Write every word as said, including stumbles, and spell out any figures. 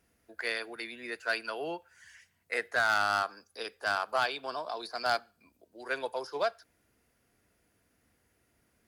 guke gure ibilbidetxoa egin dugu, eta, eta bai, bueno, hau izan da urrengo pausu bat,